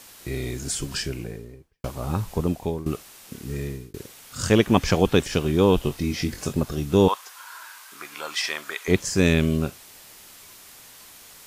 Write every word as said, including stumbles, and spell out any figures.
זה סוג של פשרה. קודם כל, חלק מהפשרות האפשריות, אותי אישית קצת מטרידות, בגלל שהן בעצם